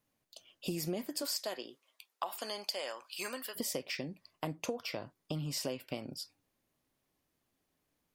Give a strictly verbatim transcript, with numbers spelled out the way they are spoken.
His methods of study often entail human vivisection and torture in his slave pens.